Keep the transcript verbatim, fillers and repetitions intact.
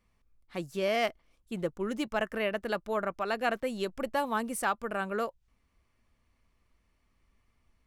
ஐயே, இந்த புழுதி பறக்கற இடத்துல போடுற பலகாரத்தை எப்படித்தான் வாங்கி சாப்பிடுறாங்களோ.